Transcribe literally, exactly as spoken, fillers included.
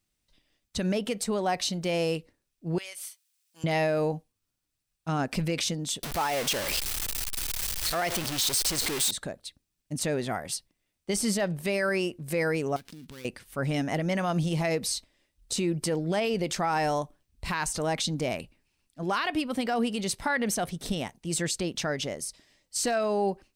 to make it to Election Day with no uh, convictions by a jury. Or I think he's just, his goose is cooked. And so is ours. This is a very, very lucky break for him. At a minimum, he hopes to delay the trial past Election Day. A lot of people think, oh, he can just pardon himself. He can't. These are state charges. So